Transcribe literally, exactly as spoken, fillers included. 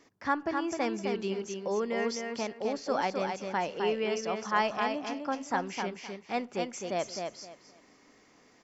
Companies and buildings owners can also identify areas of high energy consumption and take steps.